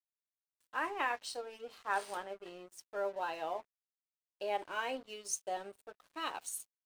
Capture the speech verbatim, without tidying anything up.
I actually have one of these for a while, and I use them for crafts.